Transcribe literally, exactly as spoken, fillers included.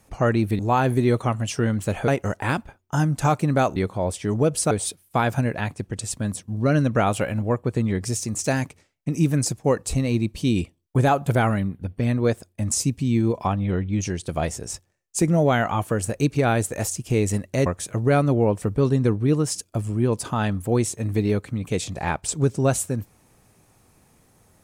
party video, live video conference rooms that host or app. I'm talking about video calls to your website, five hundred active participants, run in the browser and work within your existing stack, and even support ten eighty p without devouring the bandwidth and C P U on your users' devices. SignalWire offers the A P Is, the S D Ks, and networks around the world for building the realest of real-time voice and video communication apps with less than